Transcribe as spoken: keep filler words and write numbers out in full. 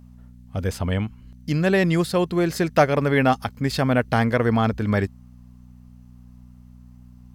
അതേസമയം ഇന്നലെ new south വെയിൽസിൽ തകർന്നു വീണ അഗ്നിശമന ടാങ്കർ വിമാനത്തിൽ മരിച്ച